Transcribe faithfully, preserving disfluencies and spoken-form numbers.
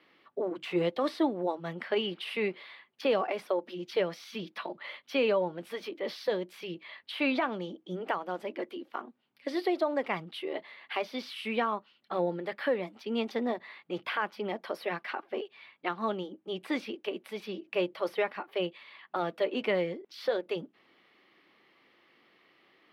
五觉都是我们可以去借由 S O P 借由系统借由我们自己的设计去让你引导到这个地方，可是最终的感觉还是需要呃我们的客人今天真的你踏进了 Tosira 咖啡，然后你你自己给自己给 Tosira 咖啡呃的一个设定。